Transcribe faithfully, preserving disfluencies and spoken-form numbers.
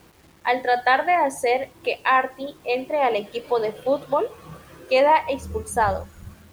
Al tratar de hacer que Artie entre al equipo de fútbol, queda expulsado.